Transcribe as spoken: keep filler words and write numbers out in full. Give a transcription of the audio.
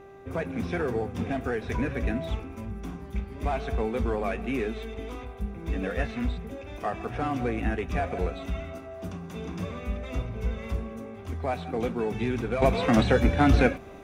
quite considerable contemporary significance. Classical liberal ideas, in their essence, are profoundly anti-capitalist. The classical liberal view develops from a certain concept